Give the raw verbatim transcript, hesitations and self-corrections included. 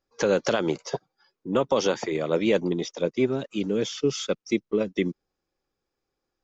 Acta de tràmit: no posa fi a la via administrativa i no és susceptible d'impugnació.